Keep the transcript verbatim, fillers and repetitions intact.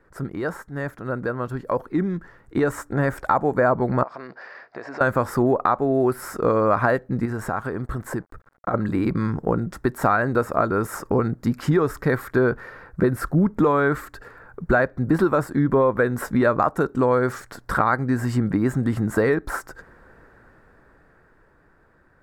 zum ersten Heft und dann werden wir natürlich auch im ersten Heft Abo-Werbung machen. Das ist einfach so, Abos äh, halten diese Sache im Prinzip am Leben und bezahlen das alles. Und die Kioskhefte, wenn es gut läuft, bleibt ein bisschen was über. Wenn es wie erwartet läuft, tragen die sich im Wesentlichen selbst.